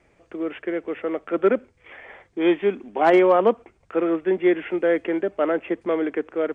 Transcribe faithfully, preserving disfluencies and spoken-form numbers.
көрүш керек, ошону кыдырып өзү байып алып, кыргыздын жери ушундай экен деп, анан чет мамлекетке барып